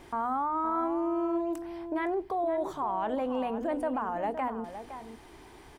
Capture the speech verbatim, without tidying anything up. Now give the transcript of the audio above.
อ๋องั้นกูขอเล็งๆเพื่อนเจ้าบ่าวแล้วกัน